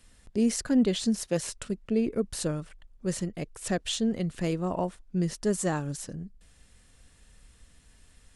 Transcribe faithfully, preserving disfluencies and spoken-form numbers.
These conditions were strictly observed, with an exception in favor of Mister Sarrazin.